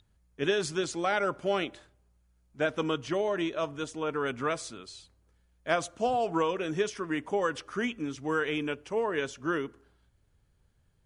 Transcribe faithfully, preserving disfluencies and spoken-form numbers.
It is this latter point that the majority of this letter addresses. As Paul wrote, and history records, Cretans were a notorious group.